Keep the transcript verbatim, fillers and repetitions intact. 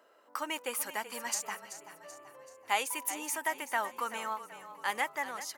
込めて育てました。大切に育てたお米をあなたの食